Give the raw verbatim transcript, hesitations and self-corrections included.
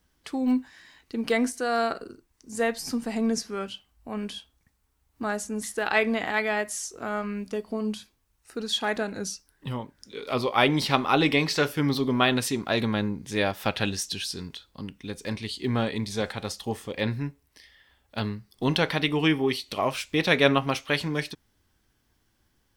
dem Gangster selbst zum Verhängnis wird und meistens der eigene Ehrgeiz ähm, der Grund für das Scheitern ist. Ja, also eigentlich haben alle Gangsterfilme so gemein, dass sie im Allgemeinen sehr fatalistisch sind und letztendlich immer in dieser Katastrophe enden. Ähm, Unterkategorie, wo ich drauf später gerne nochmal sprechen möchte.